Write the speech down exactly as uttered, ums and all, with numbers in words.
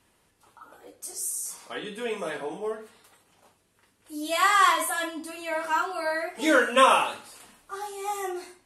I just... Are you doing my homework? Yes, I'm doing your homework. You're not! I am.